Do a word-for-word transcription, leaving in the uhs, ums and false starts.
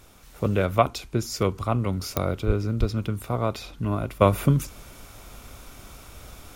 Von der Watt- bis zur Brandungsseite sind es mit dem Fahrrad nur etwa fünf